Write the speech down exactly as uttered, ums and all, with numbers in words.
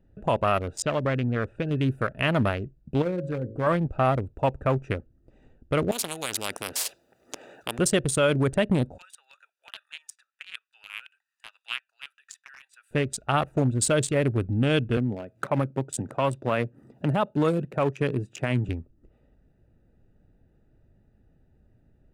Pop artists celebrating their affinity for anime, blurs are a growing part of pop culture. But it wasn't always like this. On this episode, we're taking a closer look at what it means to be a blurred, how the black lived experience affects art forms associated with nerddom like comic books and cosplay, and how blurred culture is changing.